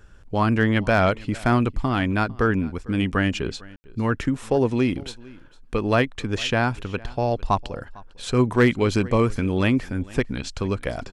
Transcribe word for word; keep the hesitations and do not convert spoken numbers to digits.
Wandering about, he found a pine not burdened with many branches, nor too full of leaves, but like to the shaft of a tall poplar. So great was it both in length and thickness to look at.